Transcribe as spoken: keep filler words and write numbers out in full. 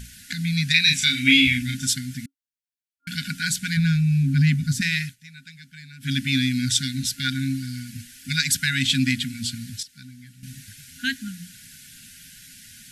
kami ni Dennis, uh, we wrote the song together. Nakakataas pa rin ng balahibo kasi tinatanggap pa rin ng Filipino yung mga songs. Parang uh, wala expiration date yung mga songs. Parang gano'n. Hot, ma'am.